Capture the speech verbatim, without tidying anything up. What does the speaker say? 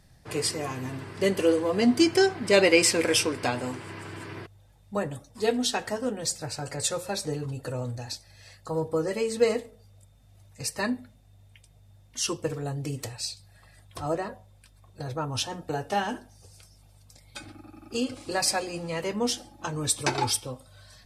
que se hagan. Dentro de un momentito ya veréis el resultado. Bueno, ya hemos sacado nuestras alcachofas del microondas. Como podréis ver, están súper blanditas. Ahora las vamos a emplatar y las alinearemos a nuestro gusto.